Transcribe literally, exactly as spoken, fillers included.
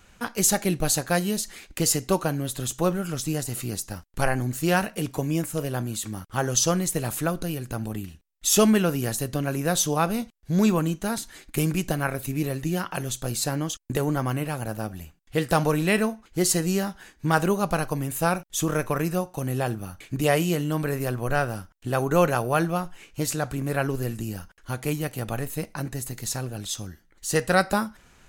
Es aquel pasacalles que se toca en nuestros pueblos los días de fiesta, para anunciar el comienzo de la misma, a los sones de la flauta y el tamboril. Son melodías de tonalidad suave, muy bonitas, que invitan a recibir el día a los paisanos de una manera agradable. El tamborilero, ese día, madruga para comenzar su recorrido con el alba. De ahí el nombre de alborada. La aurora o alba es la primera luz del día, aquella que aparece antes de que salga el sol. Se trata